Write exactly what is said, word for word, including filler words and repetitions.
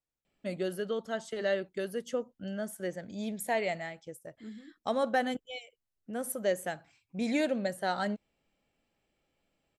Ya Gözde'de o tarz şeyler yok. Gözde çok nasıl desem iyimser yani herkese. Hı hı. Ama ben hani nasıl desem biliyorum mesela